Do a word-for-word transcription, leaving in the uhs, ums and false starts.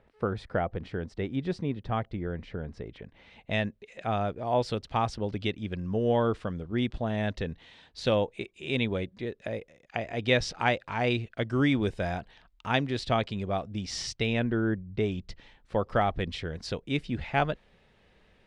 first crop insurance date. You just need to talk to your insurance agent. And uh, also it's possible to get even more from the replant. And so anyway, I, I, I guess I, I agree with that. I'm just talking about the standard date for crop insurance. So if you haven't